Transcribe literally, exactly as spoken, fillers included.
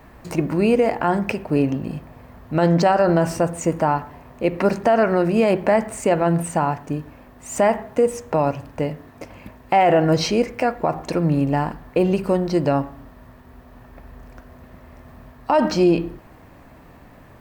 distribuire anche quelli. Mangiarono a sazietà e portarono via i pezzi avanzati, sette sporte. Erano circa quattromila e li congedò. Oggi